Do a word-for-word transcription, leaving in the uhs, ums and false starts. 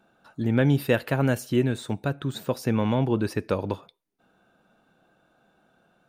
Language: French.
Les mammifères carnassiers ne sont pas tous forcément membres de cet ordre.